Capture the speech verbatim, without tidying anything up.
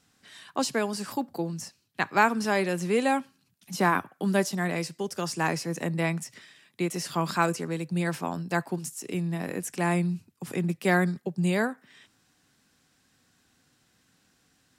als je bij onze groep komt. Nou, waarom zou je dat willen? Ja, omdat je naar deze podcast luistert en denkt, dit is gewoon goud, hier wil ik meer van. Daar komt het in het klein of in de kern op neer.